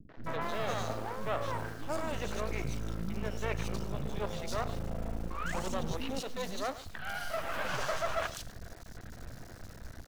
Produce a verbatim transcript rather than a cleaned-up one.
그러니까 서로 이제 그런 게 있는데 결국은 우혁 씨가 저보다 더 힘도 세지만